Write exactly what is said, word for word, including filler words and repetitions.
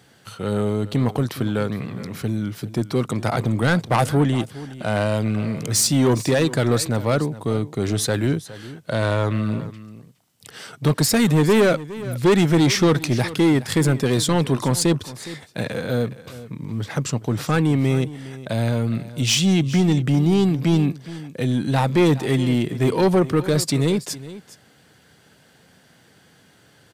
كما قلت في ال في ال في التيد تولك نتاع ادم جرانت بعثوا لي السي او نتاعي كارلوس نافارو كو جو سالو. دونك السيد هذايا فيري فيري شورتلي الحكايه تري انتريسونت والكونسيبت ما نحبش نقول فاني مي يجي بين البنين بين العباد اللي they over procrastinate